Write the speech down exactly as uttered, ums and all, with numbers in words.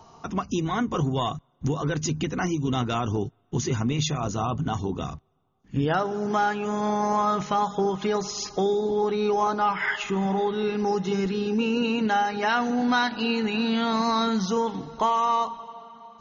आत्मा ईमान पर हुआ, वो अगरचे कितना ही गुनाहगार हो, उसे हमेशा अजाब ना होगा। यौम युन्फखु फिस्सूर व नहशुरुल मुजरिमीन यौमइज़िन ज़ुर्क़ा।